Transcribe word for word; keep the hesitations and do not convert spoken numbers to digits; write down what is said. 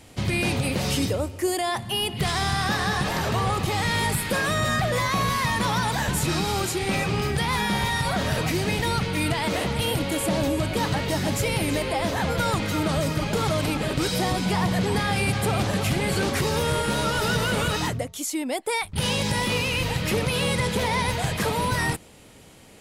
ひどくらいたオーケストラの中心で君のいない痛さを分かって初めて僕の心に歌がないと気づく抱きしめていたい君だけ